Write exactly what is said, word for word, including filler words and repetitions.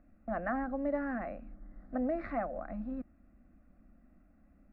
หน้าก็ไม่ได้มันไม่แข็งไอ้ที่